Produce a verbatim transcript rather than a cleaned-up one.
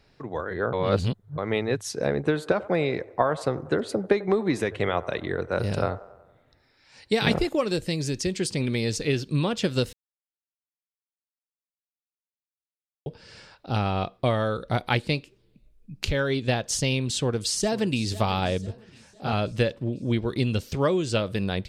Warrior was. Mm-hmm. I mean, it's. I mean, there's definitely are some. There's some big movies that came out that year. That. Yeah. Uh, yeah, I know. think one of the things that's interesting to me is is much of the. Uh, are I think carry that same sort of seventies vibe uh, that we were in the throes of in nineteen